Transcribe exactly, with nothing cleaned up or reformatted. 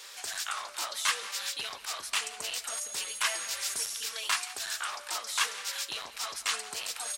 I don't post you, you don't post me, we ain't supposed to be together. Sneaky link. I don't post you, you don't post me, we ain't supposed to